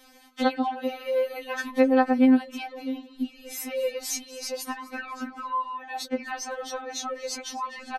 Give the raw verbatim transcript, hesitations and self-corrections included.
Y como ve, la gente de la calle no entiende y dice, sí, se están enfermando las chicas a los agresores sexuales.